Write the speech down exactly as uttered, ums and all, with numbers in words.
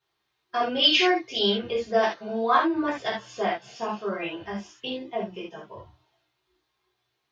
A major theme is that one must accept suffering as inevitable.